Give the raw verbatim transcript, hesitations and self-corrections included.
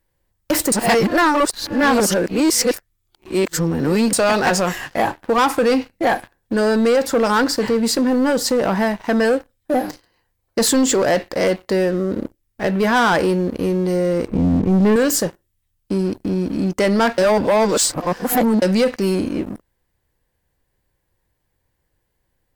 Sådan, altså, ja. Hurra for det. Ja. Noget mere tolerance, det er vi simpelthen nødt til at have, have med. Ja. Jeg synes jo, at, at, øhm, at vi har en, en, en, en ledelse i, i, i Danmark, der er virkelig